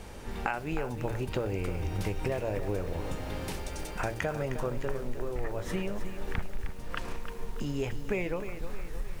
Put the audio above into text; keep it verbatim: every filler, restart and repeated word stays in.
había un poquito de, de clara de huevo. Acá me encontré un huevo vacío y espero